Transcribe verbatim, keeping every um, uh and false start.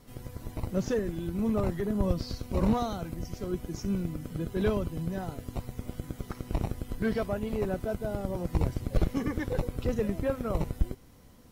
no sé, el mundo que queremos formar, qué sé yo, viste, sin despelotes ni nada. Luis Campanini de La Plata, vamos a jugar. ¿Qué es el infierno?